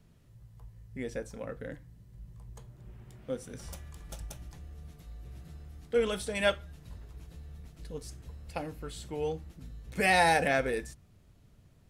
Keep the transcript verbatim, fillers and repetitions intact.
You guys had some warp here. What's this? Don't you love staying up till it's time for school? Bad habits.